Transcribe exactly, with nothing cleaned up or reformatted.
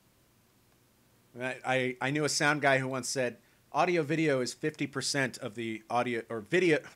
I, I knew a sound guy who once said, audio video is fifty percent of the audio, or video,